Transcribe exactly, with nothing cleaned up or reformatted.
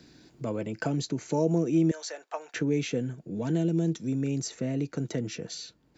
But when it comes to formal emails and punctuation, one element remains fairly contentious.